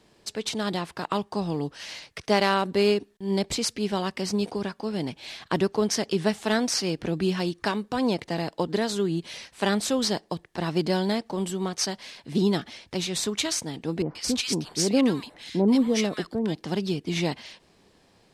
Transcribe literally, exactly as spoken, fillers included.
bezpečná dávka alkoholu, která by nepřispívala ke vzniku rakoviny. A dokonce i ve Francii probíhají kampaně, které odrazují Francouze od pravidelné konzumace vína. Takže v současné době s čistým svědomím nemůžeme úplně tvrdit, že